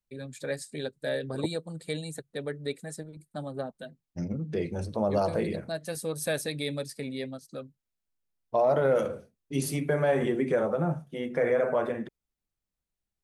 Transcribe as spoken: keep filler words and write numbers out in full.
एकदम stress free लगता है। भले ही अपन खेल नहीं सकते बट देखने से भी कितना मजा आता है। हम्म, देखने से तो मजा आता यूट्यूब ही है। कितना अच्छा सोर्स है ऐसे गेमर्स के लिए मतलब। और इसी पे मैं ये भी कह रहा था ना कि करियर अपॉर्चुनिटी